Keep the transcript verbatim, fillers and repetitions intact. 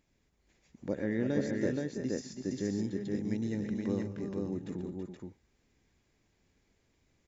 But I realized that that's the journey that many young people people go through.